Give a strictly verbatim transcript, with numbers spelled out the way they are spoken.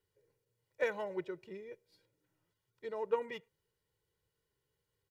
at home with your kids. You know, don't be